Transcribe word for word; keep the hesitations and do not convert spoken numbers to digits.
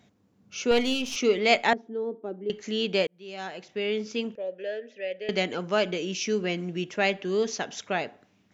surely should let us know publicly that they are experiencing problems rather than avoid the issue when we try to subscribe.